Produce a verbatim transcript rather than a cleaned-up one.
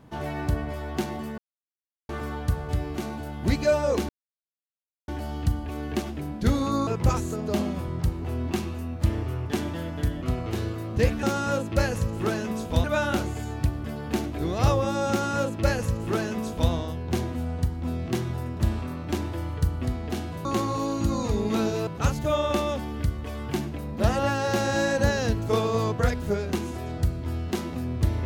We go to the bus stop. Take us best friends for us to our best friends for. Ooh, ask for that and for breakfast.